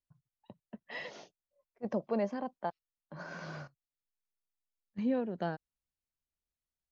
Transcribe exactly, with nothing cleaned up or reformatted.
그 덕분에 살았다. 히어로다.